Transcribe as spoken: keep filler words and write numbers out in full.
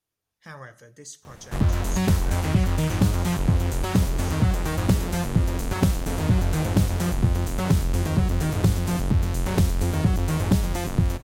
However, this project